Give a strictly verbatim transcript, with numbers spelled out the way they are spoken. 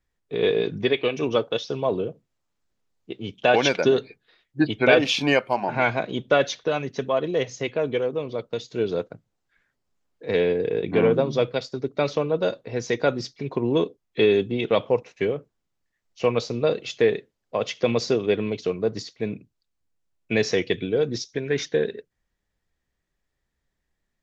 Ee, direkt önce uzaklaştırma alıyor. İddia O ne çıktı demek? Bir süre iddia işini ha, yapamamak. ha, iddia çıktığı an itibariyle H S K görevden uzaklaştırıyor zaten. Ee, görevden Hmm. uzaklaştırdıktan sonra da H S K Disiplin Kurulu e, bir rapor tutuyor. Sonrasında işte açıklaması verilmek zorunda. Disipline sevk ediliyor. Disiplinde işte